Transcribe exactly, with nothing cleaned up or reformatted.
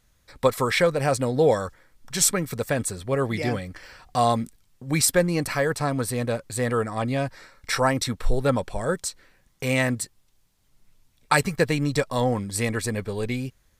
But for a show that has no lore, just swing for the fences. What are we yeah. doing? Um, we spend the entire time with Xander, Xander and Anya trying to pull them apart. And I think that they need to own Xander's inability